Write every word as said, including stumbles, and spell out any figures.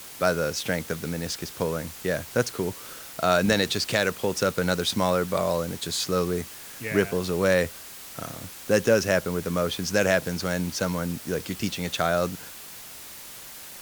by the strength of the meniscus pulling. Yeah, that's cool. Uh, and then it just catapults up another smaller ball, and it just slowly yeah. ripples away. Uh, that does happen with emotions. That happens when someone, like you're teaching a child